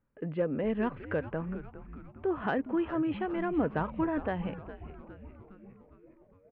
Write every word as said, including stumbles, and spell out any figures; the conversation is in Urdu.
جب میں رقص کرتا ہوں تو ہر کوئی ہمیشہ میرا مذاق اڑاتا ہے۔